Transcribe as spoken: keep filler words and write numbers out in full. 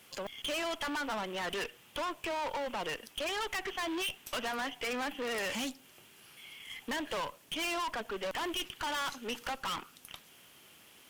京王多摩川にある東京オーバル京王閣さんにお邪魔しています。はい。なんと京王閣で元日からみっかかん